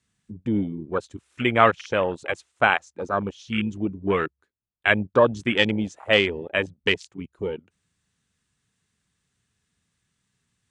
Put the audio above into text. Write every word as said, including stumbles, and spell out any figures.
do was to fling our shells as fast as our machines would work, and dodge the enemy's hail as best we could.